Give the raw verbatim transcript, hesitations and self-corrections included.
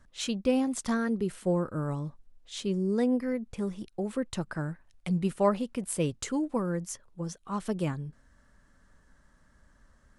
She danced on before Earl. She lingered till he overtook her, and before he could say two words was off again.